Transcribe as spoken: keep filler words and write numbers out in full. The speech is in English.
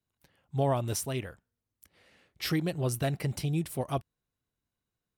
More on this later. Treatment was then continued for up